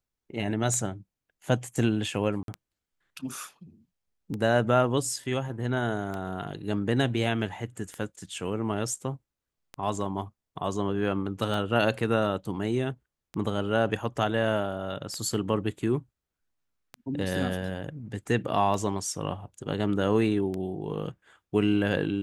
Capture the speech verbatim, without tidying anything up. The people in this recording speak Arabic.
يعني مثلا فتة الشاورما. اوف. ده بقى بص، في واحد هنا جنبنا بيعمل حتة فتة شاورما يا اسطى. عظمة عظمة، بيبقى متغرقة كده تومية، متغرقة بيحط عليها صوص الباربيكيو. حمص نفسه. آه بتبقى عظمة الصراحة، بتبقى جامدة أوي و...